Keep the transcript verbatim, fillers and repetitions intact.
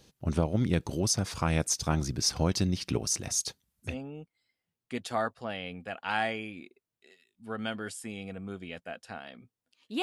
und warum ihr großer Freiheitsdrang sie bis heute nicht loslässt. Guitar playing that I remember seeing in a movie at that time.